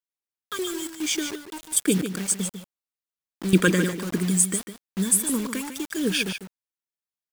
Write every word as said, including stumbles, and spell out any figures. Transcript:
Они еще успели покраснеть. Неподалеку от гнезда, на самом коньке крыши,